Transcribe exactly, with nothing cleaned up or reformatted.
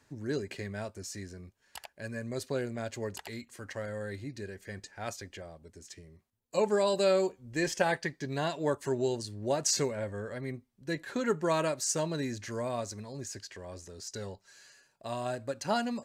really came out this season. And then most player of the match awards, eight for Traore. He did a fantastic job with his team. Overall, though, this tactic did not work for Wolves whatsoever. I mean, they could have brought up some of these draws. I mean, only six draws, though, still. Uh, but Tottenham